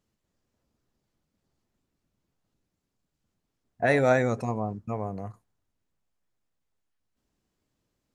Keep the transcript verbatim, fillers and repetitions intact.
ايوه ايوه طبعا طبعا اه.